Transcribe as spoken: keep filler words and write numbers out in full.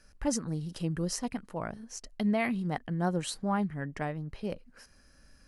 Presently he came to a second forest, and there he met another swineherd driving pigs.